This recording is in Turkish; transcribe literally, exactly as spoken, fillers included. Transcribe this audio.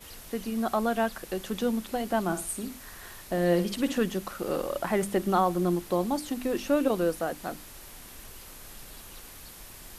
İstediğini alarak e, çocuğu mutlu edemezsin. E, hiçbir çocuk e, her istediğini aldığında mutlu olmaz. Çünkü şöyle oluyor zaten.